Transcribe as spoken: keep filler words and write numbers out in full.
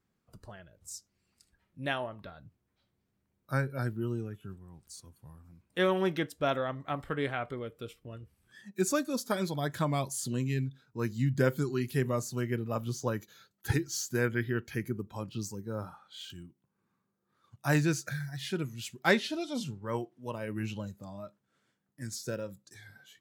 the planets. Now I'm done. I, I really like your world so far. It only gets better. I'm I'm pretty happy with this one. It's like those times when I come out swinging, like you definitely came out swinging, and I'm just like t- standing here taking the punches, like, oh shoot. I just I should have just I should have just wrote what I originally thought instead of